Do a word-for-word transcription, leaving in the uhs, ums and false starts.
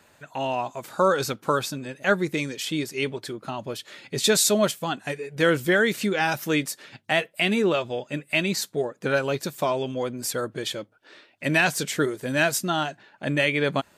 in awe of her as a person and everything that she is able to accomplish. It's just so much fun. I, there's very few athletes at any level in any sport that I like to follow more than Sarah Bishop. And that's the truth. And that's not a negative on